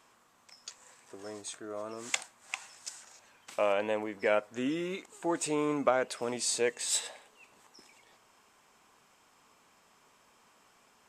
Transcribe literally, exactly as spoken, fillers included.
the ring screw on them. Uh, and then we've got the fourteen by twenty-six